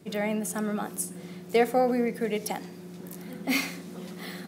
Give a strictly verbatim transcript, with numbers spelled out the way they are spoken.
during the summer months. Therefore, we recruited ten.